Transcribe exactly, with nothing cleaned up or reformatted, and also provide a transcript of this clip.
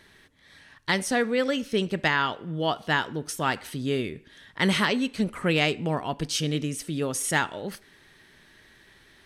And so really think about what that looks like for you and how you can create more opportunities for yourself